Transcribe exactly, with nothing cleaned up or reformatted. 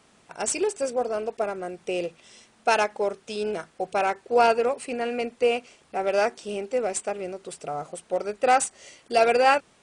así lo estés bordando para mantel, para cortina o para cuadro, finalmente, la verdad, ¿quién te va a estar viendo tus trabajos por detrás? La verdad,